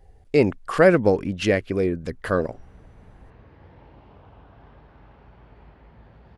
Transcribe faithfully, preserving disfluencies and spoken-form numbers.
"Incredible," ejaculated the colonel.